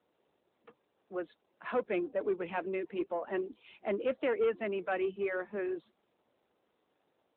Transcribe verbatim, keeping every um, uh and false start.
was hoping that we would have new people. And, and if there is anybody here who's